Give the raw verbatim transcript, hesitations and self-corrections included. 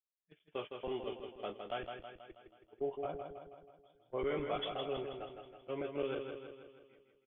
Estos fondos de pantalla y burbujas se mueven basado en el acelerómetro de perspectiva.